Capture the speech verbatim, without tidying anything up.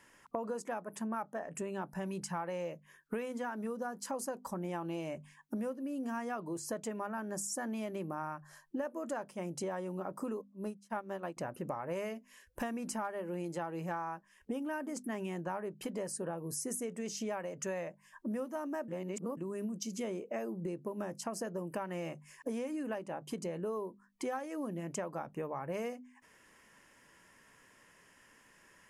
August လပထမပတ်အတွင်းကဖမ်းမိထားတဲ့ရိုဟင်ဂျာအမျိုးသား၆၇ယောက်နဲ့အမျိုးသမီး၅ယောက်ကိုစက်တင်ဘာလ၂၂ရက်နေ့မှာလက်ပို့တာခရိုင်တရားရုံးကအခုလိုအမိန့်ချမှတ်လိုက်တာဖြစ်ပါတယ်။ဖမ်းမိထားတဲ့ရိုဟင်ဂျာတွေဟာဘင်္ဂလားဒေ့ရှ်နိုင်ငံသားတွေဖြစ်တဲ့ဆိုတာကိုစစ်ဆေးတွေ့ရှိရတဲ့အတွက်အမျိုးသားမတ်လည်းလူဝင်မှုကြီးကြပ်ရေးအဥပဒေပုံမှန်၆၃ကနဲ့အရေးယူလိုက်တာဖြစ်တယ်လို့တရားရေးဝန်ထမ်းတယောက်ကပြောပါတယ်။